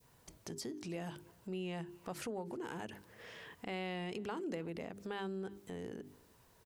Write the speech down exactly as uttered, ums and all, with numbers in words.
tydliga med vad frågorna är. Eh, ibland är vi det, men eh,